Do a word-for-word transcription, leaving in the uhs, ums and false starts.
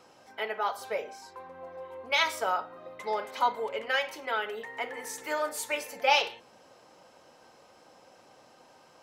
and about space. NASA launched Hubble in nineteen ninety and is still in space today.